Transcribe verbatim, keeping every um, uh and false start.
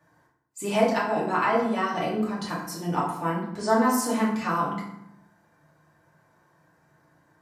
Sie hält aber über all die Jahre engen Kontakt zu den Opfern, besonders zu Herrn K. und